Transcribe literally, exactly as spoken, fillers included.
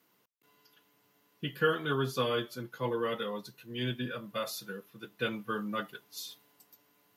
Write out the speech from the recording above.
He currently resides in Colorado as a community ambassador for the Denver Nuggets.